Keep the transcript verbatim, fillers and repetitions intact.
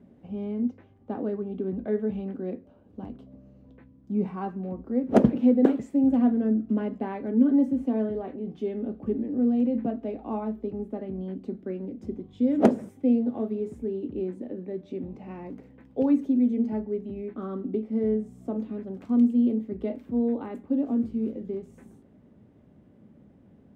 hand. That way when you're doing overhand grip, like, you have more grip. Okay, the next things I have in my bag are not necessarily like gym equipment related, but they are things that I need to bring to the gym. First thing obviously is the gym tag. Always keep your gym tag with you, um, because sometimes I'm clumsy and forgetful. I put it onto this